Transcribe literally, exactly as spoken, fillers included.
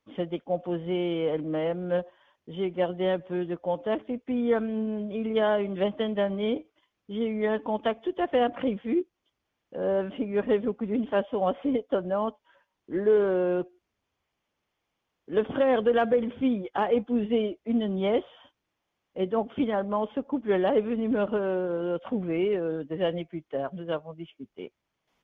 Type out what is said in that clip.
s'est décomposée elle-même. J'ai gardé un peu de contact. Et puis, euh, il y a une vingtaine d'années, j'ai eu un contact tout à fait imprévu. Euh, figurez-vous que d'une façon assez étonnante, le, le frère de la belle-fille a épousé une nièce. Et donc, finalement, ce couple-là est venu me retrouver euh, des années plus tard. Nous avons discuté.